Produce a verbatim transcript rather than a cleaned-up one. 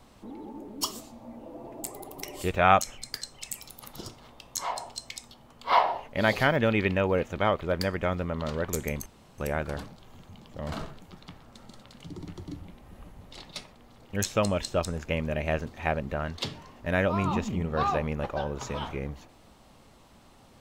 Get up. And I kind of don't even know what it's about because I've never done them in my regular gameplay either. So. There's so much stuff in this game that I hasn't haven't done. And I don't mean just Universe, I mean like all of the Sims games.